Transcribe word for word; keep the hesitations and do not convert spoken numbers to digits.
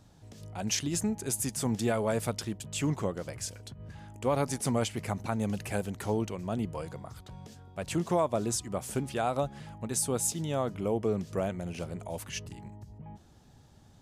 Anschließend ist sie zum D I Y-Vertrieb TuneCore gewechselt. Dort hat sie zum Beispiel Kampagnen mit Calvin Colt und Moneyboy gemacht. Bei TuneCore war Liz über fünf Jahre und ist zur Senior Global Brand Managerin aufgestiegen.